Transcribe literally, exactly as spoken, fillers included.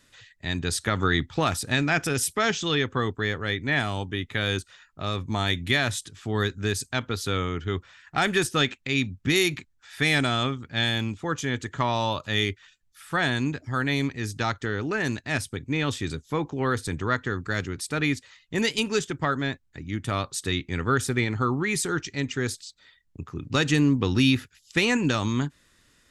and Discovery Plus. And that's especially appropriate right now because of my guest for this episode, who I'm just like a big fan of and fortunate to call a friend. Her name is Doctor Lynn S. McNeil. She's a folklorist and director of graduate studies in the English department at Utah State University, and her research interests include legend, belief, fandom,